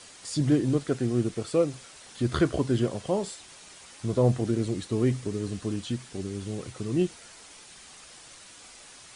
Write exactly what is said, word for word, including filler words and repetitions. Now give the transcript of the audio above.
cibler une autre catégorie de personnes qui est très protégée en France, notamment pour des raisons historiques, pour des raisons politiques, pour des raisons économiques.